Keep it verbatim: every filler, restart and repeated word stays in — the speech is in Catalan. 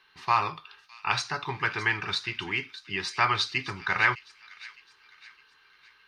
triomfal ha estat completament restituït i està bastit amb carreus.